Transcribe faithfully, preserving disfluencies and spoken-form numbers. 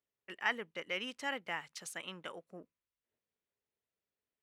alif da ɗari tara da casa'in da uku.